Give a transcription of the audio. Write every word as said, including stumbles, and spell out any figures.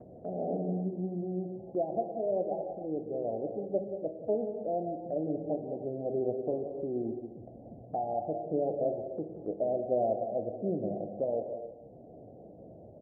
Um, yeah, Hector is actually a girl. This is the, the first and only point in the game where they refer to uh, Hector as a sister, as a, as a female. So